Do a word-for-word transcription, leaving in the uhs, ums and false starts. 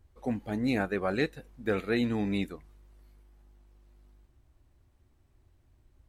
Compañía de Ballet del Reino Unido.